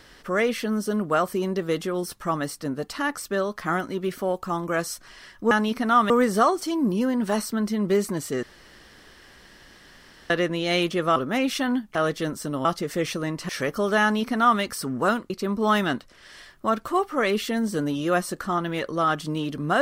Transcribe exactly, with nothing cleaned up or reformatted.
Corporations and wealthy individuals promised in the tax bill currently before Congress will an economic result in new investment in businesses. But in the age of automation, intelligence and artificial intelligence, trickle-down economics won't beat employment. What corporations and the U S economy at large need most